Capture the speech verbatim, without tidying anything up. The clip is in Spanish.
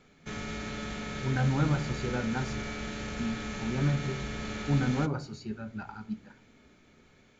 Una nueva sociedad nace y, obviamente, una nueva sociedad la habita.